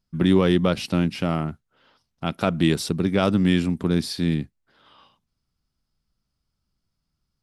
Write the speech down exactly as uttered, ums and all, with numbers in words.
Abriu aí bastante a, a cabeça. Obrigado mesmo por esse